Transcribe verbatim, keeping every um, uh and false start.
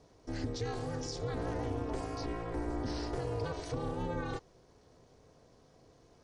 Just right.